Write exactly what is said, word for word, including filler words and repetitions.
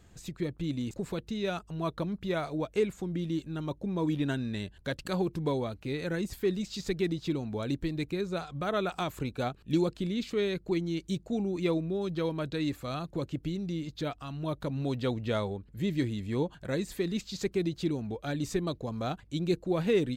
siku ya pili kufuatia mwaka mpya wa elfu mbili na makumi mawili na nne. Katika hotuba wake, Rais Felix Tshisekedi Chilombo alipendekeza bara la Afrika liwakilishwe kwenye ikulu ya Umoja wa Mataifa kwa kipindi cha mwaka mmoja ujao. Vivyo hivyo, Rais Felix Tshisekedi Chilombo alisema kwamba ingekuwa heri